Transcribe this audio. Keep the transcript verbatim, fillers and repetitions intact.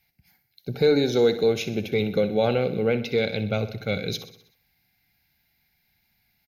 The Paleozoic ocean between Gondwana, Laurentia and Baltica is